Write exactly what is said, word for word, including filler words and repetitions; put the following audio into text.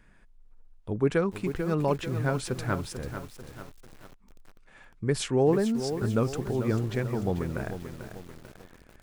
A widow keeping a lodging house at Hampstead. Miss Rawlins, a notable young gentlewoman there.